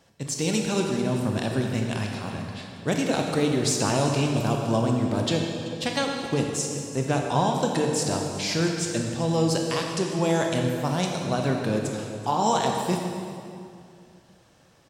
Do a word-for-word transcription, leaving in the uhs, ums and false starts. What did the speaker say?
It's Danny Pellegrino from Everything Iconic. Ready to upgrade your style game without blowing your budget? Check out Quince. They've got all the good stuff, shirts and polos, activewear, and fine leather goods, all at fifty